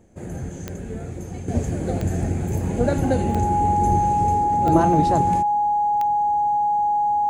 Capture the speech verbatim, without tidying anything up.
मार्नु विशाल